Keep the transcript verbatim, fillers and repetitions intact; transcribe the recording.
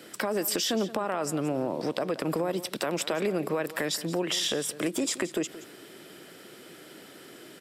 сказать совершенно по-разному вот об этом говорить, потому что Алина говорит, конечно, больше с политической точки.